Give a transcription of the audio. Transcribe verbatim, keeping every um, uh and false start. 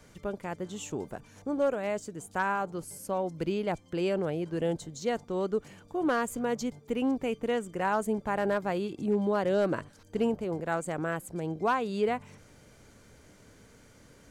de pancada de chuva. No noroeste do estado, o sol brilha pleno aí durante o dia todo, com máxima de trinta e três graus em Paranavaí e Umuarama. trinta e um graus é a máxima em Guaíra,